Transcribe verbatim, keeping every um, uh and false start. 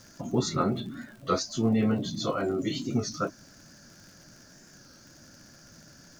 Russland, das zunehmend zu einem wichtigen Strategischen